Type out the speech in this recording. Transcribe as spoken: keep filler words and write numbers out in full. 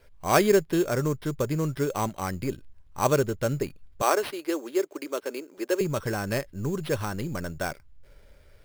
ஆயிரத்து அறுநூற்று பதினொன்று ஆம் ஆண்டில் அவரது தந்தை பாரசீக உயர் குடிமகனின் விதவை மகளான நூர்ஜஹானை மணந்தார்.